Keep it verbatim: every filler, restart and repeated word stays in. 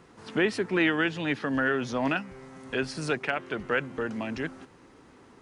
It's basically originally from Arizona. This is a captive bred bird, mind you.